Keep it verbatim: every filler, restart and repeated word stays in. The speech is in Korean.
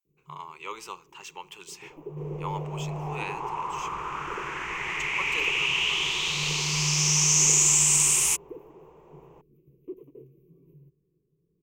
어, 여기서 다시 멈춰주세요. 영화 보신 후에 들어주시고. 첫 번째 대표.